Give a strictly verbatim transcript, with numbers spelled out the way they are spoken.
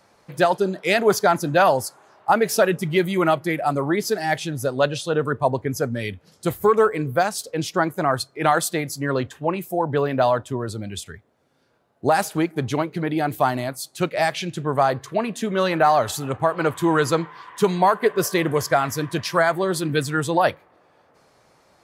Delton and Wisconsin Dells, I'm excited to give you an update on the recent actions that legislative Republicans have made to further invest and strengthen our, in our state's nearly twenty-four billion dollars tourism industry. Last week, the Joint Committee on Finance took action to provide twenty-two million dollars to the Department of Tourism to market the state of Wisconsin to travelers and visitors alike.